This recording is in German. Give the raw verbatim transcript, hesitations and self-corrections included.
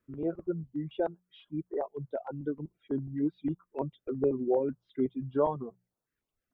In mehreren Büchern schrieb er unter anderem für Newsweek und The Wall Street Journal.